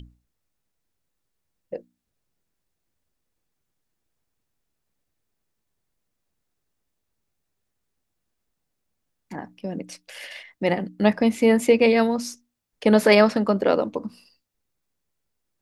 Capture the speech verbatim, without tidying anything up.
Ah, qué bonito. Mira, no es coincidencia que hayamos, que nos hayamos encontrado tampoco.